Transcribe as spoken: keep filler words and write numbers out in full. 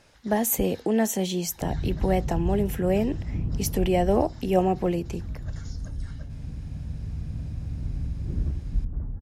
Va ser un assagista i poeta molt influent, historiador i home polític.